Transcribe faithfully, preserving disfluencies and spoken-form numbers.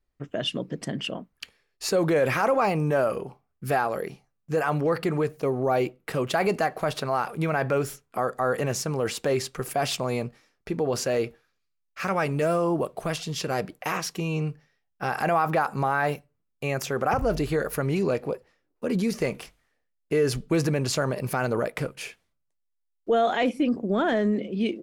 professional potential. So good. How do I know, Valerie, that I'm working with the right coach? I get that question a lot. You and I both are, are in a similar space professionally, and people will say, how do I know? What questions should I be asking? Uh, I know I've got my answer, but I'd love to hear it from you. Like, what, what do you think is wisdom and discernment in finding the right coach? Well, I think one, you,